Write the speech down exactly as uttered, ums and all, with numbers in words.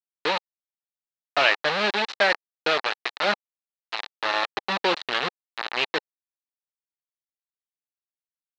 Alright, I'm going to restart the server here. Uh, Open Postman, make a